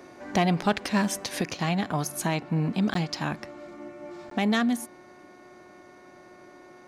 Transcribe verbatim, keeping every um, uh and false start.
deinem Podcast für kleine Auszeiten im Alltag. Mein Name ist